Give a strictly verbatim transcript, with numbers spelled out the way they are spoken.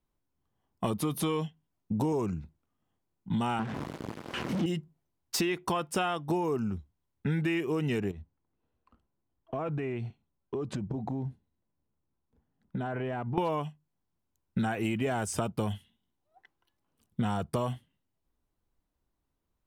ọtụtụ goolu ma ịchịkọta goolu ndị o nyere. Ọ dị otu puku, narị abụọ na iri asatọ na atọ.